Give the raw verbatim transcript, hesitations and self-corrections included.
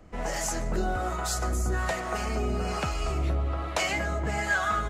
There's a ghost inside me. It'll belong